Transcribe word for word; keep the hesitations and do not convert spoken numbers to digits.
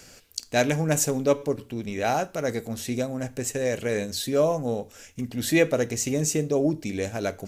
darles una segunda oportunidad para que consigan una especie de redención o inclusive para que sigan siendo útiles a la comunidad.